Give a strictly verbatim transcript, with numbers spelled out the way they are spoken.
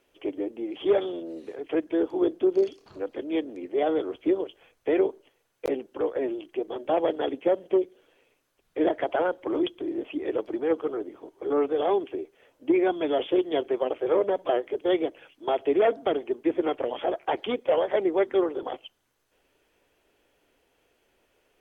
que dirigían el Frente de Juventudes no tenían ni idea de los ciegos, pero el, el que mandaba en Alicante era catalán, por lo visto, y decía, lo primero que nos dijo, los de la ONCE, díganme las señas de Barcelona para que traigan material para que empiecen a trabajar. Aquí trabajan igual que los demás.